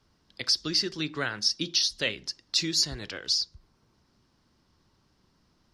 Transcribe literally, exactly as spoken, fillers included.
Explicitly grants each state two senators.